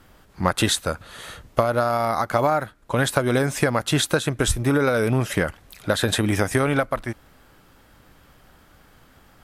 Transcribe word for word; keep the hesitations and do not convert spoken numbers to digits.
machista. Para acabar con esta violencia machista es imprescindible la denuncia, la sensibilización y la participación